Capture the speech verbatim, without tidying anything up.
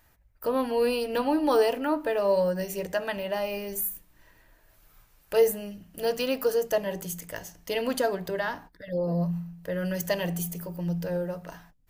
como muy, no muy moderno, pero de cierta manera es, pues no tiene cosas tan artísticas. Tiene mucha cultura, pero, pero no es tan artístico como toda Europa.